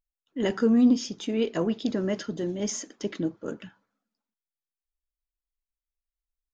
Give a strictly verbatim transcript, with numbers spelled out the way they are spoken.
La commune est située à huit kilomètres de Metz Technopole.